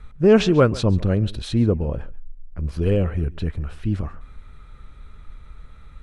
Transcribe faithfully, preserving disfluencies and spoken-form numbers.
There she went sometimes to see the boy, and there he had taken a fever.